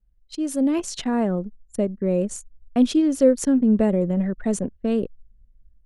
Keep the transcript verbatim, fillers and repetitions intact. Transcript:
"She's a nice child," said Grace, "and she deserves something better than her present fate."